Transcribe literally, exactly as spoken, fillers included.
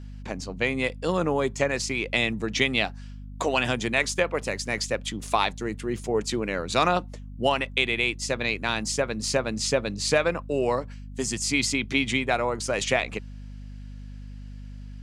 Pennsylvania, Illinois, Tennessee, and Virginia. Call one eight hundred next step or text next step to five three three four two in Arizona, one eight eight eight, seven eight nine, seven seven seven seven, or visit c c p g dot org slash chat.